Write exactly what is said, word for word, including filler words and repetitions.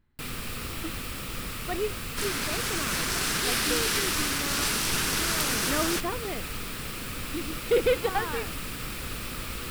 But he's, he's banking on it. Like, he does not. No, he doesn't. He doesn't.